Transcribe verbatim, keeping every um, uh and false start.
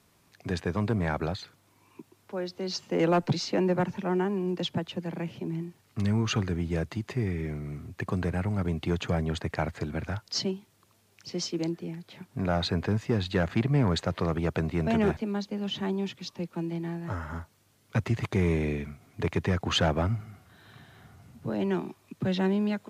¿Desde dónde me hablas? Pues desde la prisión de Barcelona, en un despacho de régimen. Neus Soldevilla, a ti te, te condenaron a veintiocho años de cárcel, ¿verdad? Sí, sí, sí, veintiocho. ¿La sentencia es ya firme o está todavía pendiente? Bueno, de... hace más de dos años que estoy condenada. Ajá. ¿A ti de qué, de qué te acusaban? Bueno, pues a mí me,